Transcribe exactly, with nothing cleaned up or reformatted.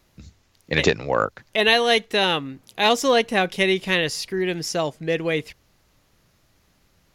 and it didn't work. And I liked, um, I also liked how Kenny kind of screwed himself midway through